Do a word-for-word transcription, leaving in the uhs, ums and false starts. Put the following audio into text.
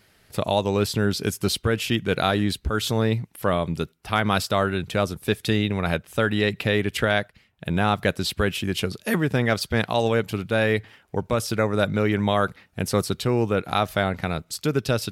to all the listeners. It's the spreadsheet that I use personally from the time I started in two thousand fifteen when I had thirty-eight K to track. And now I've got this spreadsheet that shows everything I've spent all the way up to today. We're busted over that million mark. And so it's a tool that I've found kind of stood the test of